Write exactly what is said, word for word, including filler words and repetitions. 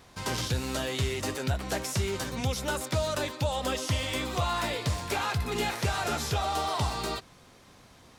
Жена едет на такси, муж на скорой помощи. Вай, как мне хорошо!